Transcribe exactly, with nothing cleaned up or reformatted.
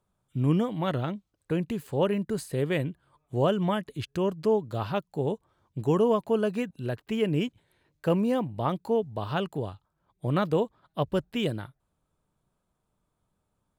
ᱱᱩᱱᱟᱹᱜ ᱢᱟᱨᱟᱝ twenty four into seven Walmart store ᱫᱚ ᱜᱟᱦᱟᱠ ᱠᱚ ᱜᱚᱲᱚ ᱟᱠᱚ ᱞᱟᱹᱜᱤᱫ ᱞᱟᱹᱠᱛᱤᱭᱟᱱᱤᱡ ᱠᱟᱹᱢᱤᱭᱟᱹ ᱵᱟᱝ ᱠᱚ ᱵᱟᱦᱟᱞ ᱠᱚᱣᱟ ᱚᱱᱟ ᱫᱚ ᱟᱯᱚᱛᱛᱤᱼᱟᱱᱟᱜ ᱾